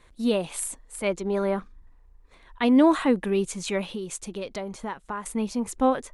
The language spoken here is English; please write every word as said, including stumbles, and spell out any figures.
Yes, said Amelia. I know how great is your haste to get down to that fascinating spot.